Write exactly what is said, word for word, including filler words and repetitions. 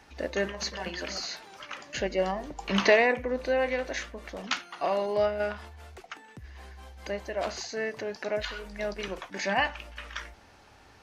To je moc malý zas. Předělám. Interiér budu teda dělat až potom, ale tady teda asi to vypadá, že by mělo být dobře.